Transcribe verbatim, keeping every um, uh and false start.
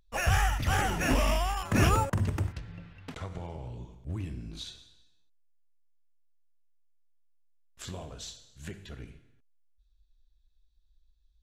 Cabal wins. Flawless victory.